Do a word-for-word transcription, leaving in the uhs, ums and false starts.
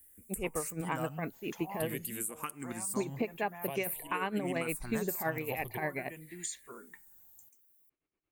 paper from on the front seat because we picked up the gift on the way to the party at Target.